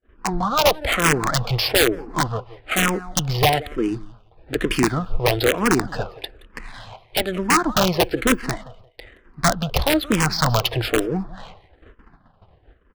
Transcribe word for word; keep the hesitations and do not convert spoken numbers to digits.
a lot of power and control over how exactly the computer runs our audio code. And in a lot of ways, that's a good thing. But because we have so much control,